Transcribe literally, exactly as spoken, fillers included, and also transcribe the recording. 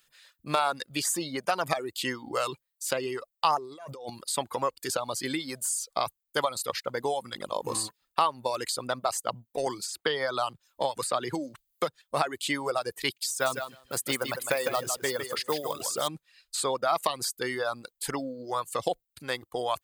Men vid sidan av Harry Kewell säger ju alla de som kom upp tillsammans i Leeds att det var den största begåvningen av oss. Mm. Han var liksom den bästa bollspelaren av oss allihop. Och Harry Kewell hade tricksen, men Stephen, Stephen McPhail hade spelförståelsen. Så där fanns det ju en tro och en förhoppning på att